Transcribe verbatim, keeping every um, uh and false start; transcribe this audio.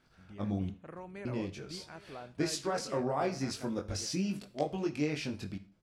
among teenagers. This stress arises from the perceived obligation to be